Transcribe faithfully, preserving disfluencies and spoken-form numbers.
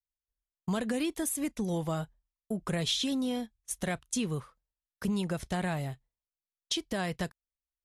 Маргарита Светлова. «Укрощение строптивых». Книга вторая. Читает